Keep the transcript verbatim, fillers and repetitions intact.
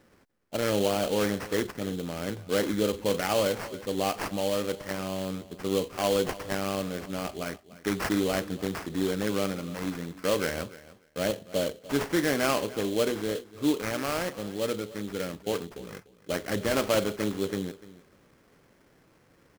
I don't know why Oregon State's coming to mind, right? You go to Corvallis, it's a lot smaller of a town. It's a real college town. There's not, like, big city life and things to do, and they run an amazing program, right? But just figuring out, okay, what is it, who am I, and what are the things that are important to me? Like, identify the things within